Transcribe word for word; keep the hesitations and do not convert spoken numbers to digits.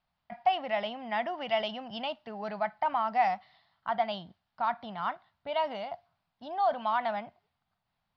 கட்டை விரலையும் நடு விரலையும் இணைத்து ஒரு வட்டமாக அதனை காட்டினான். பிறகு இன்னொரு மாணவன்